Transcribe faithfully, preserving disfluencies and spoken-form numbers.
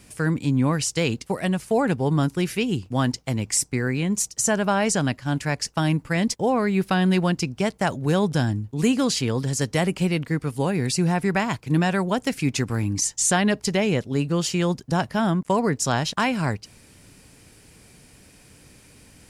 firm in your state for an affordable monthly fee. Want an experienced set of eyes on a contract's fine print, or you finally want to get that will done? Legal Shield has a dedicated group of lawyers who have your back, no matter what the future brings. Sign up today at LegalShield.com forward slash iHeart.